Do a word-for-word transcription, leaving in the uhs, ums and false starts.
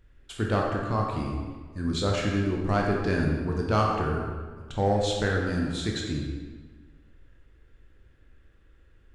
For Doctor Cocky, and was ushered into a private den where the doctor, a tall, spare man of sixty,